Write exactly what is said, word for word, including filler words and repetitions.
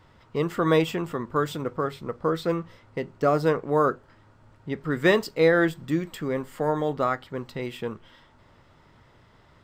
information from person to person to person. It doesn't work. It prevents errors due to informal documentation.